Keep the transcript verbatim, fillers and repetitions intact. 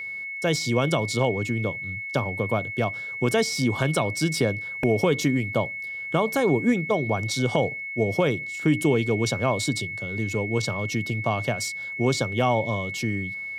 在洗完澡之后我会去运动，嗯，这样好怪怪的，不要。我在洗完澡之前我会去运动，然后在我运动完之后，我会去做一个我想要的事情，可能例如说我想要去听 podcast， 我想要呃去